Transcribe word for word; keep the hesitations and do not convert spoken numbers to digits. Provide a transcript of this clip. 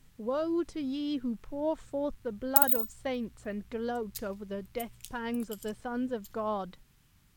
Woe to ye who pour forth the blood of saints and gloat over the death pangs of the sons of God.